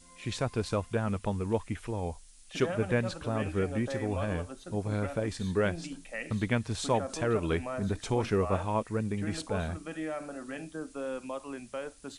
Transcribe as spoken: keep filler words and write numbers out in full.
She sat herself down upon the rocky floor, shook the dense cloud of her beautiful hair over her face and breast, and began to sob terribly in the torture of a heart-rending despair.